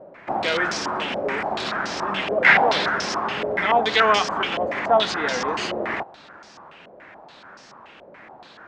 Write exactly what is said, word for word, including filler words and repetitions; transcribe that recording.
either go up through the hospitality areas